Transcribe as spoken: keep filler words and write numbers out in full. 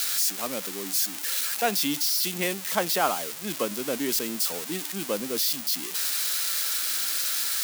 死他没有得过一次。但其实今天看下来，日本真的略胜一筹。日日本那个细节。